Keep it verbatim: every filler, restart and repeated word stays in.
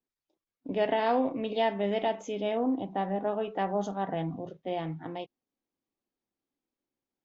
Gerra hau mila bederatziehun eta berrogeita bosgarren urtean amaitu zen.